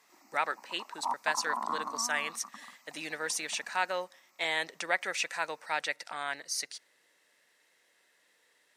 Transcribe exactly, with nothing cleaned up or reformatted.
Robert Pape, who's professor of political science at the University of Chicago and director of Chicago Project on Security.